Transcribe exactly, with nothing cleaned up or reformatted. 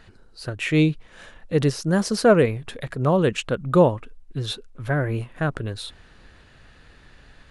Said she, "It is necessary to acknowledge that God is very happiness."